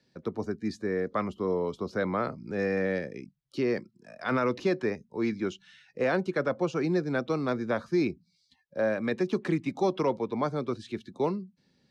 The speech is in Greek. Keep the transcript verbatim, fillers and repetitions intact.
τοποθετήσετε πάνω στο, στο θέμα ε, και αναρωτιέται ο ίδιος εάν και κατά πόσο είναι δυνατόν να διδαχθεί ε, με τέτοιο κριτικό τρόπο το μάθημα των θρησκευτικών